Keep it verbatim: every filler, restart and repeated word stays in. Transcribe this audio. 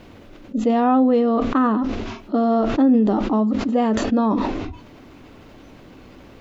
There will a a end of that now.